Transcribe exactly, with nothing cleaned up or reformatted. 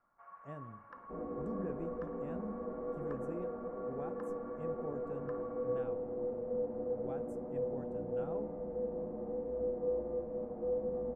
N. W I N qui veut dire What's important now? What's important now?